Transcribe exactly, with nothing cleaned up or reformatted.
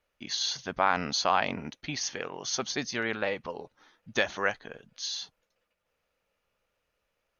The band signed Peaceville subsidiary label Def Records.